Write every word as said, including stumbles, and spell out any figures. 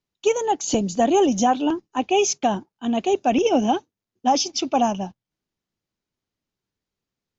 Queden exempts de realitzar-la aquells que, en aquell període, l'hagin superada.